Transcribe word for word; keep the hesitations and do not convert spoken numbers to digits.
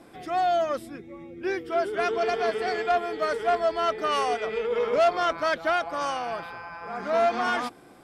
Josi, lijosi lakho labaseli babengasongo makhala. Lo makhathakhatha. Lo